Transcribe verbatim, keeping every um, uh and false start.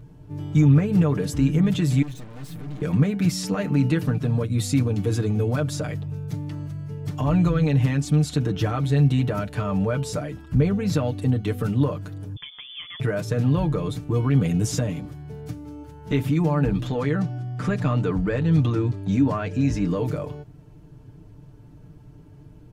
You may notice the images used in this video may be slightly different than what you see when visiting the website. Ongoing enhancements to the jobs N D dot com website may result in a different look. Address and logos will remain the same. If you are an employer, click on the red and blue U I Easy logo.